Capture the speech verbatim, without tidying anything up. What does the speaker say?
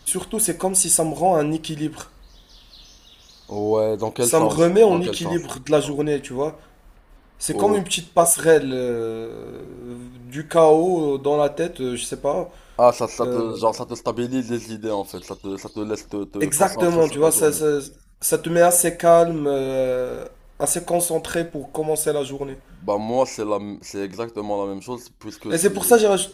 Surtout, c'est comme si ça me rend un équilibre. Ouais, dans quel Ça me sens? remet en Dans quel sens? équilibre de la journée, tu vois. C'est comme une Oh. petite passerelle euh, du chaos dans la tête, euh, je sais pas. Ah, ça, ça te, Euh, genre, ça te stabilise les idées en fait, ça te, ça te laisse te, te concentrer Exactement, tu sur vois, la ça, journée. ça, ça te met assez calme, euh, assez concentré pour commencer la journée. Bah moi c'est la, c'est exactement la même chose puisque Et c'est pour ça c'est, que j'ai rajouté.